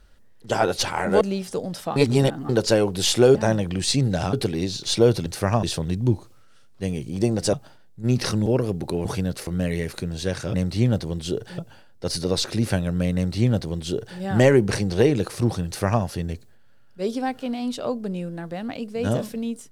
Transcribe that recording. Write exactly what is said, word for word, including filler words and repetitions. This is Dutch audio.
Ja, dat is haar. Wat liefde ontvangt. Ik denk dat zij ook de sleutel, ja. uiteindelijk Lucinda, sleutel is, sleutel het verhaal is van dit boek. Denk ik. Ik denk dat ze niet genoeg vorige boeken nog in het voor Mary heeft kunnen zeggen. Neemt hier naartoe, want ze, dat ze dat als cliffhanger meeneemt hier naartoe. Want ze, ja. Mary begint redelijk vroeg in het verhaal, vind ik. Weet je waar ik ineens ook benieuwd naar ben? Maar ik weet nou. even niet.